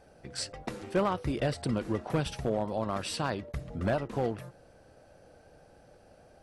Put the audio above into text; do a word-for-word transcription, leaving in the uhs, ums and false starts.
Fill out the estimate request form on our site, medical